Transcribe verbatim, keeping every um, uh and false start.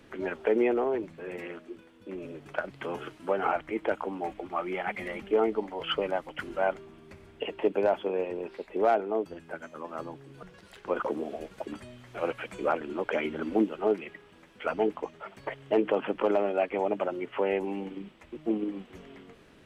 primer premio, ¿no? Entre tantos buenos artistas como, como había en aquella edición y como suele acostumbrar este pedazo de, de festival, ¿no? Que está catalogado pues como, como mejores festivales, ¿no? Que hay del mundo, ¿no? De flamenco. Entonces, pues la verdad que bueno, para mí fue un, un,